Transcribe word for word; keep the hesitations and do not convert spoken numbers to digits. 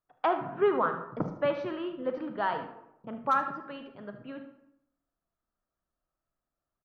Everyone, especially little guys, can participate in the future.